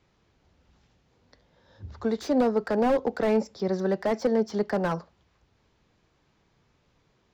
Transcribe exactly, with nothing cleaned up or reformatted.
включи новый канал украинский развлекательный телеканал